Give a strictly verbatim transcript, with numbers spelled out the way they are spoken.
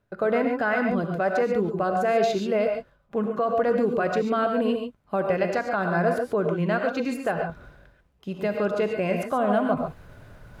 कडेन कांय म्हत्वाचे धुवपाक जाय आशिल्ले, पूण कपडे धुवपाची मागणी हॉटेलाच्या कानारच पडली ना कशी दिसता. कितें करचें तेंच कळना म्हाका.